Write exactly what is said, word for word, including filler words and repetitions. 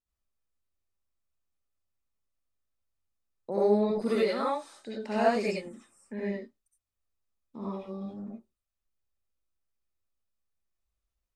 어 그래요? 또 봐야 되겠네. 예. 어.